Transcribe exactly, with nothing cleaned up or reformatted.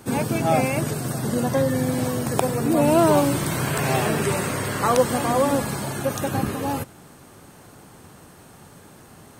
Hindi na tayo wow. Tawag na tawag. Tawag na tawag.